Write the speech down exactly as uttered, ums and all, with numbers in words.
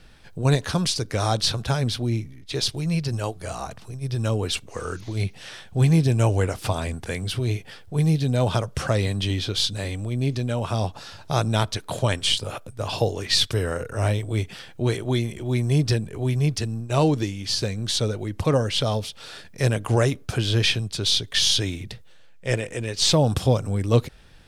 When it comes to God, sometimes we just, we need to know God. We need to know his word. We we need to know where to find things. We we need to know how to pray in Jesus' name. We need to know how uh, not to quench the, the Holy Spirit, right? We we we we need to we need to know these things so that we put ourselves in a great position to succeed. And it, and it's so important we look